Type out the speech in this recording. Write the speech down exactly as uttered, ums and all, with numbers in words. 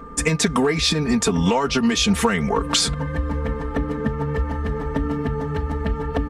integration into larger mission frameworks.